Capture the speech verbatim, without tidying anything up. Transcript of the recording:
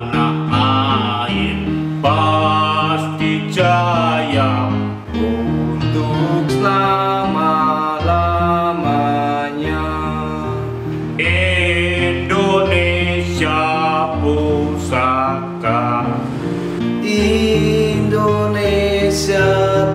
Air pasti jaya untuk selama-lamanya. Indonesia pusaka, Indonesia